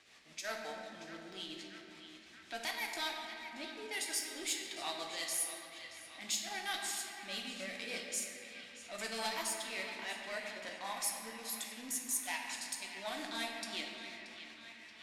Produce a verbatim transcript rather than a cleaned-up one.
in trouble and would leave. But then I thought, maybe there's a solution to all of this. And sure enough, maybe there is. Over the last year, I've worked with an awesome group of students and staff to take one idea